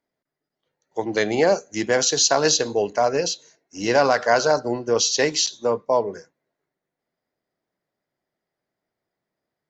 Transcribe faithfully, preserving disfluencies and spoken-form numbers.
Contenia diverses sales envoltades i era la casa d'un dels xeics del poble.